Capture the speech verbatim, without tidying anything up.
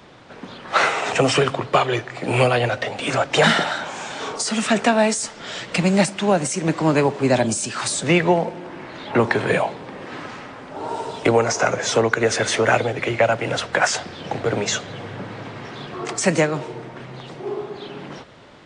Yo no soy el culpable de que no la hayan atendido a tiempo. Solo faltaba eso. Que vengas tú a decirme cómo debo cuidar a mis hijos. Digo lo que veo. Y buenas tardes. Solo quería cerciorarme de que llegara bien a su casa. Con permiso. Santiago.